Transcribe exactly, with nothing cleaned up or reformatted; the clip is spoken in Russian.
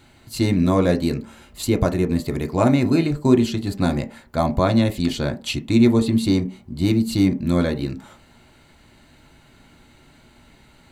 семь ноль один. Все потребности в рекламе вы легко решите с нами. Компания Афиша четыре восемь семь девять семь ноль один.